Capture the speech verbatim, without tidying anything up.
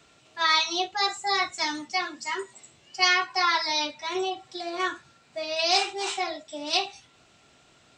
पानी पर सा चम चम चम, चार ताले का निकले हम, पैर फिसल के